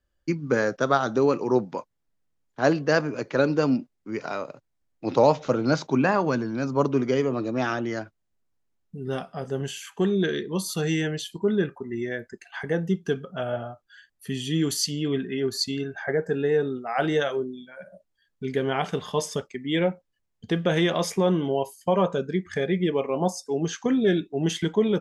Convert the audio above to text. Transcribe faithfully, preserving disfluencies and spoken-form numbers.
تجيب تبع دول اوروبا، هل ده بيبقى الكلام ده م- بيبقى متوفر للناس كلها ولا للناس برضو اللي جايبه مجاميع عاليه؟ لا، ده مش في كل، بص هي مش في كل الكليات. الحاجات دي بتبقى في الجي يو سي والاي يو سي، الحاجات اللي هي العالية او ال- الجامعات الخاصة الكبيرة، بتبقى هي اصلا موفرة تدريب خارجي بره مصر. ومش كل ال... ومش لكل